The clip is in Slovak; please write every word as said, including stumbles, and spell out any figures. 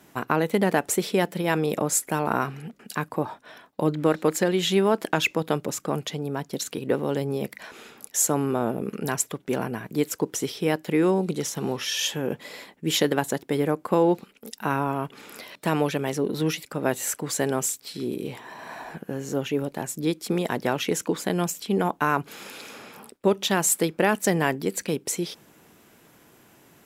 Ale teda tá psychiatria mi ostala ako odbor po celý život, až potom po skončení materských dovoleniek som nastúpila na detskú psychiatriu, kde som už vyše dvadsaťpäť rokov a tam môžem aj zúžitkovať skúsenosti zo života s deťmi a ďalšie skúsenosti. No a počas tej práce na detskej psychiatrii